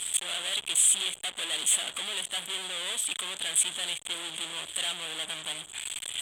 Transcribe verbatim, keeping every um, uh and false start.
pueda ver que sí está polarizada. ¿Cómo lo estás viendo vos y cómo transitan este último tramo de la campaña?